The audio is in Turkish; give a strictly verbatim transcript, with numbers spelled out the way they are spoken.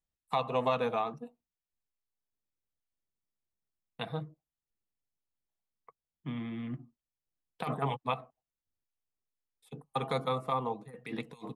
Kadro var herhalde. Aha. Hmm. Tabii canım onlar. Süper Kakao falan oldu. Hep birlikte olduk.